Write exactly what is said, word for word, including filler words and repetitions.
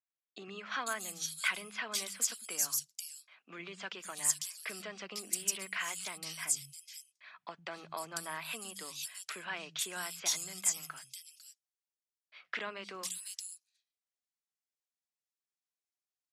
이미 화와는 다른 차원에 소속되어 물리적이거나 금전적인 위해를 가하지 않는 한 어떤 언어나 행위도 불화에 기여하지 않는다는 것. 그럼에도